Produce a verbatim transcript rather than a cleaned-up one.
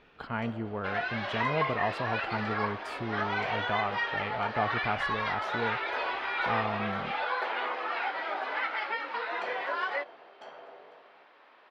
kind you were in general, but also how kind you were to our dog, right? Our dog who passed away last year. Um,